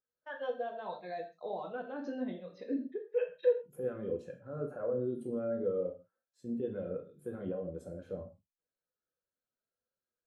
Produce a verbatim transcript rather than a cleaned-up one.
那那那那我大概哇，那那真的很有钱，非常有钱。他在台湾就是住在那个新店的非常遥远的山上。